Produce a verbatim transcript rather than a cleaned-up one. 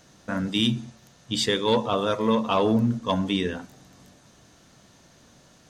Sarandí y llegó a verlo aún con vida.